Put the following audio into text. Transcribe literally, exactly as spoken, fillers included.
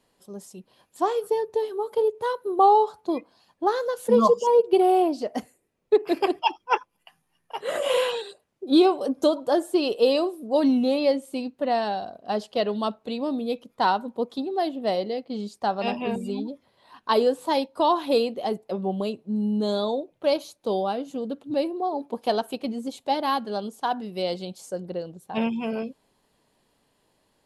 falou assim: vai ver o teu irmão que ele tá morto lá na frente Nossa. da igreja. E eu, todo, assim, eu olhei assim pra... Acho que era uma prima minha que tava, um pouquinho mais velha, que a gente tava na uhum. cozinha. Aí eu saí correndo. A mamãe não prestou ajuda pro meu irmão, porque ela fica desesperada, ela não sabe ver a gente sangrando, sabe? Uhum.